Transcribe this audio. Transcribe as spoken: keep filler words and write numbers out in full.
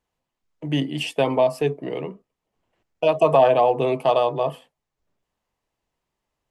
Bir işten bahsetmiyorum. Hayata dair aldığın kararlar.